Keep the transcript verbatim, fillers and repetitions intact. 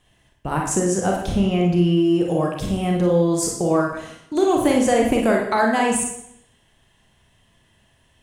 boxes of candy or candles or little things that I think are, are nice